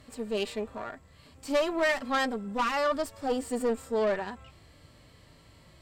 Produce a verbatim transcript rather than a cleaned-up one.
Conservation Corps. Today we're at one of the wildest places in Florida.